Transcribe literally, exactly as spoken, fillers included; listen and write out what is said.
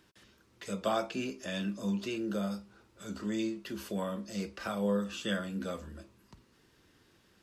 Kibaki and Odinga agreed to form a power-sharing government.